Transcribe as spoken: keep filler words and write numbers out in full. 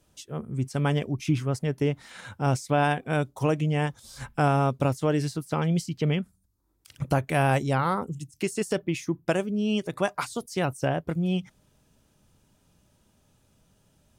víceméně učíš vlastně ty uh, své uh, kolegyně uh, pracovat se sociálními sítěmi, tak uh, já vždycky si sepíšu první takové asociace, první